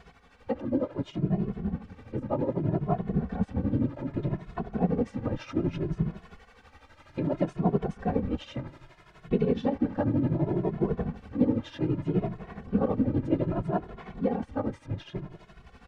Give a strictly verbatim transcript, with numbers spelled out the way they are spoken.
Это было очень наивно. Избалованная Барби на красном мини-купере отправилась в большую жизнь. И вот я снова таскаю вещи. Переезжать накануне Нового года – не лучшая идея, но ровно неделю назад я рассталась с Мишей.